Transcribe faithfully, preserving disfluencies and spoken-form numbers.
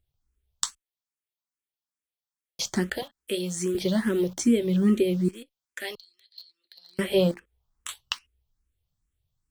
Kitaka eyezingira aha muti emirundi ebiri kandi eine akareemu k'aheeru.